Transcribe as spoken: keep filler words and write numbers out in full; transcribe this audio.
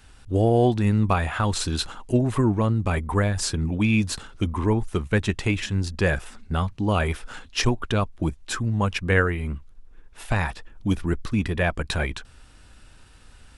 Walled in by houses, overrun by grass and weeds, the growth of vegetation's death, not life, choked up with too much burying, fat with repleted appetite.